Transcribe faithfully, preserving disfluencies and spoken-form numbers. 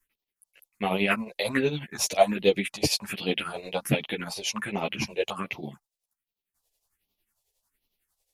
Marianne Engel ist eine der wichtigsten Vertreterinnen der zeitgenössischen kanadischen Literatur.